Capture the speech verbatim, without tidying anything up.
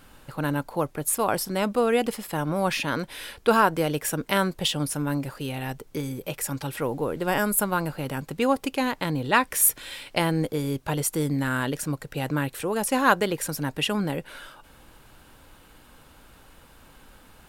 corporate-svar. Så när jag började för fem år sedan, då hade jag liksom en person som var engagerad i x antal frågor. Det var en som var engagerad i antibiotika, en i lax, en i Palestina, liksom ockuperad markfråga. Så jag hade liksom sådana här personer.